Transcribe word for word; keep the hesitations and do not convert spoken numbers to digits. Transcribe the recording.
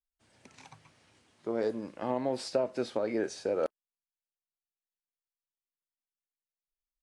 Go ahead and I'm gonna stop this while I get it set up.